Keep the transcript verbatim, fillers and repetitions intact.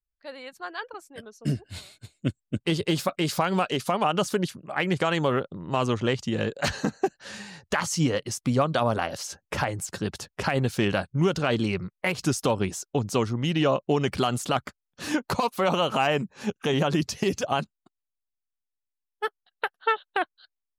Könnt ihr jetzt mal ein anderes nehmen, ist doch super. Ich, ich, ich fange mal, fang mal an, das finde ich eigentlich gar nicht mal, mal so schlecht hier. Das hier ist Beyond Our Lives. Kein Skript, keine Filter, nur drei Leben, echte Storys und Social Media ohne Glanzlack. Kopfhörer rein, Realität an.